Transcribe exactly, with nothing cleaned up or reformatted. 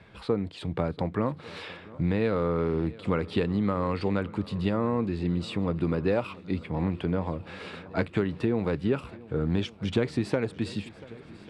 personnes qui sont pas à temps plein, mais euh, qui, voilà, qui animent un journal quotidien, des émissions hebdomadaires et qui ont vraiment une teneur euh, actualité, on va dire. Euh, mais je, je dirais que c'est ça la spécificité.